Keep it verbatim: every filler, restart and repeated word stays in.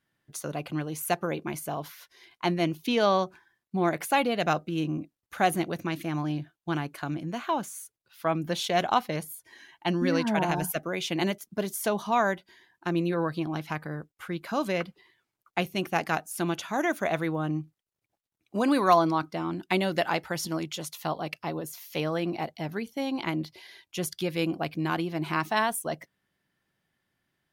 so that I can really separate myself and then feel more excited about being present with my family when I come in the house from the shed office and really yeah. try to have a separation. And it's, but it's so hard. I mean, you were working at Lifehacker pre-COVID. I think that got so much harder for everyone when we were all in lockdown. I know that I personally just felt like I was failing at everything and just giving like not even half-ass, like